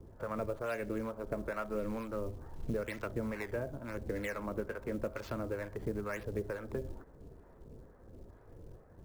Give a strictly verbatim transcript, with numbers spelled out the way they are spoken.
La semana pasada que tuvimos el Campeonato del Mundo de Orientación Militar, en el que vinieron más de trescientas personas de veintisiete países diferentes.